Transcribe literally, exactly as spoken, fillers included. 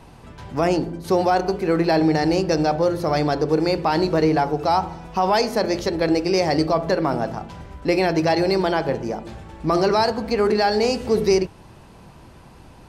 वहीं सोमवार को किरोड़ी लाल मीणा ने गंगापुर सवाई माधोपुर में पानी भरे इलाकों का हवाई सर्वेक्षण करने के लिए हेलीकॉप्टर मांगा था, लेकिन अधिकारियों ने मना कर दिया। मंगलवार को किरोड़ी लाल ने कुछ देर